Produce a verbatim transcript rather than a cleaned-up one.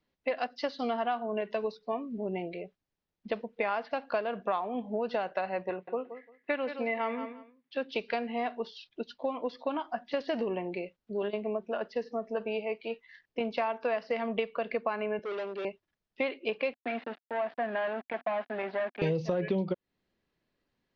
फिर अच्छे सुनहरा होने तक उसको हम भूनेंगे। जब वो प्याज का कलर ब्राउन हो जाता है बिल्कुल, फिर उसमें हम जो चिकन है उस उसको उसको ना अच्छे से धुलेंगे। धुलेंगे मतलब अच्छे से, मतलब ये है कि तीन चार तो ऐसे हम डिप करके पानी में धुलेंगे, फिर एक एक पीस उसको ऐसे नल के पास ले जाके ऐसा क्यों